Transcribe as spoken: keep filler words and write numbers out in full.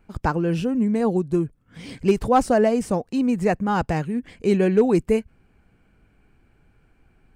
par le jeu numéro deux. Les trois soleils sont immédiatement apparus et le lot était